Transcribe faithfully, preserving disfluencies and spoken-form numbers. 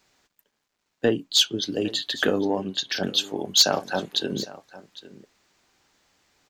Bates was later to go on to transform Southampton.